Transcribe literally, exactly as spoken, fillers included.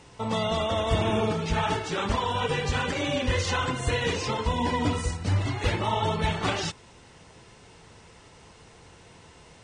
جمال جمیل شمس شموس امام